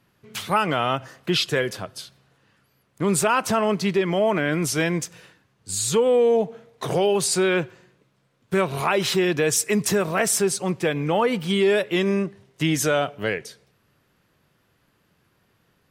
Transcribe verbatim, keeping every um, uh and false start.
Pranger gestellt hat. Nun, Satan und die Dämonen sind so große Bereiche des Interesses und der Neugier in dieser Welt.